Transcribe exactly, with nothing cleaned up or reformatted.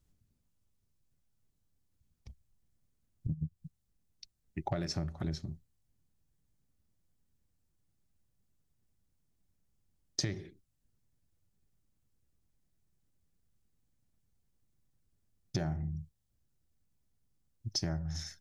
¿Y cuáles son? ¿Cuáles son? Sí, ya, ya.